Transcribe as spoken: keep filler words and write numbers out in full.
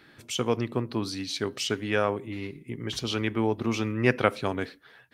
w przewodni kontuzji się przewijał i, i myślę, że nie było drużyn nietrafionych